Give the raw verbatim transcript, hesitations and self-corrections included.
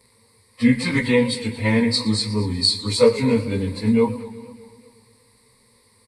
Due to the game's Japan exclusive release, reception of the Nintendo